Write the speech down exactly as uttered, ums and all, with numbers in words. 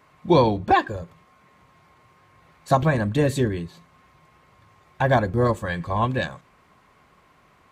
Whoa, back up. Stop playing, I'm dead serious. I got a girlfriend, calm down.